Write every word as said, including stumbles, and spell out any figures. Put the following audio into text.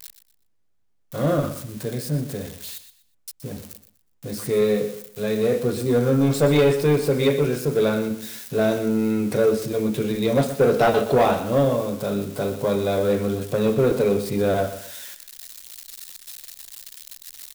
Ah, interesante. Sí. Es que la idea, pues yo no, no sabía esto, yo sabía pues esto que la han, la han traducido a muchos idiomas, pero tal cual, ¿no? Tal, tal cual la vemos en español, pero traducida.